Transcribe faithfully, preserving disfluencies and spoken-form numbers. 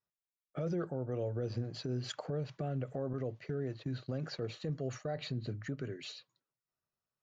Other orbital resonances correspond to orbital periods whose lengths are simple fractions of Jupiter's.